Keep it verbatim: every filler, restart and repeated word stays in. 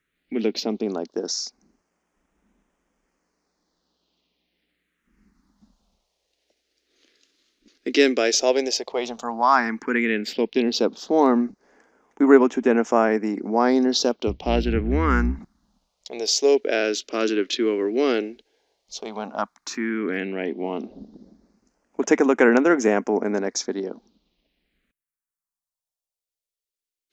would look something like this. Again, by solving this equation for y and putting it in slope-intercept form, we were able to identify the y-intercept of positive one and the slope as positive two over one, so we went up two and right one. We'll take a look at another example in the next video.